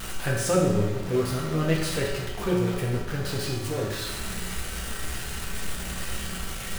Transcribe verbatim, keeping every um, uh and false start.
And suddenly there was an unexpected quiver in the princess's voice.